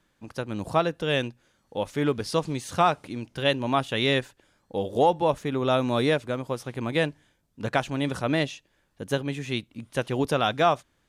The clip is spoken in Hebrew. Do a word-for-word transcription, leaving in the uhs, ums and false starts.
קצת מנוחה לטרנד, או אפילו בסוף משחק, עם טרנד ממש עייף, או רובו אפילו אולי הוא עייף, גם יכול לשחק עם מגן, דקה שמונים וחמש, אתה צריך מישהו שקצת ירוץ על האגף,